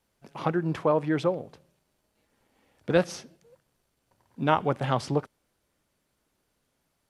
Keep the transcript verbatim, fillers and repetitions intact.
one hundred twelve years old. But that's not what the house looked like.